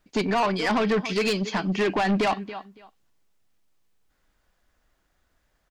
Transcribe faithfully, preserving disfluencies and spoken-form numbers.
警告你，然后就直接给你强制关掉。